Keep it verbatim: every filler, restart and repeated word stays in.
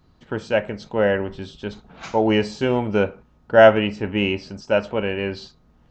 per second squared, which is just what we assume the gravity to be, since that's what it is